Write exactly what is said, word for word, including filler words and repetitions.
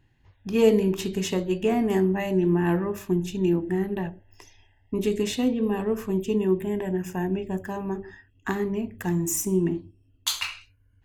Je, ni mchekeshaji gani ambaye ni maarufu nchini Uganda? Mchekeshaji maarufu nchini Uganda anafahamika kama Anne Kansiime.